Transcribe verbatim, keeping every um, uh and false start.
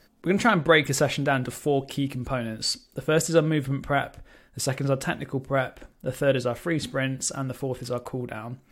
We're going to try and break a session down to four key components. The first is our movement prep, the second is our technical prep, the third is our free sprints, and the fourth is our cool down.